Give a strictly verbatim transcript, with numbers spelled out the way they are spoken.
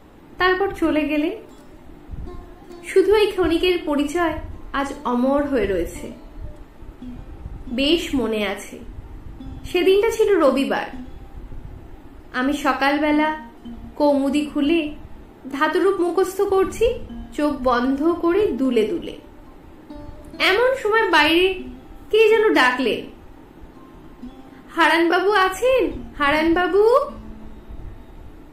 তারপর চলে গেলেন। শুধু এই ক্ষণিকের পরিচয় আজ অমর হয়ে রয়েছে। বেশ মনে আছে, সেদিনটা ছিল রবিবার। আমি সকালবেলা কৌমুদি খুলে ধাতুরূপ মুখস্থ করছি, চোখ বন্ধ করে দুলে দুলে। এমন সময় বাইরে কে যেন ডাকলেন, হারানবাবু আছেন? হারানবাবু।